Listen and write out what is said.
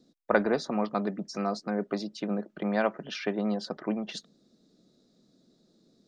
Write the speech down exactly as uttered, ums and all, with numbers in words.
Прогресса можно добиться на основе позитивных примеров расширения сотрудничества